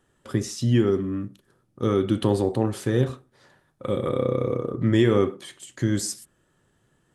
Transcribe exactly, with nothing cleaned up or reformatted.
J'apprécie euh, euh, de temps en temps le faire, euh, mais euh, que